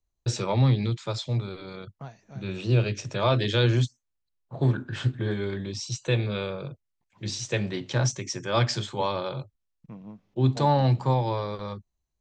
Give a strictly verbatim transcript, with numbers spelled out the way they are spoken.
C'est vraiment une autre façon de, Ouais, ouais. de vivre, et cetera. Déjà, juste, je trouve le, le système, euh, le système des castes, et cetera, que ce soit euh, Mhm. autant encore. euh,